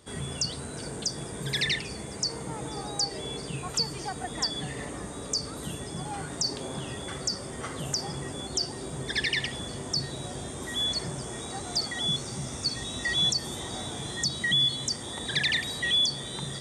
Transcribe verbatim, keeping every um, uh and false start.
Vocês ir já para casa.